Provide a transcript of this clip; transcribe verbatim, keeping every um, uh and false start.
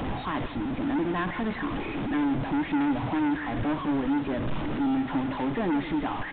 话题，简单的跟大家开个场。那同时呢，也欢迎海波和文丽姐，你们从投资人的视角